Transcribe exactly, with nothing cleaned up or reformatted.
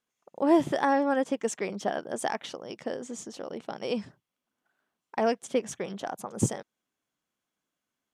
with, I want to take a screenshot of this actually, because this is really funny. I like to take screenshots on the sim.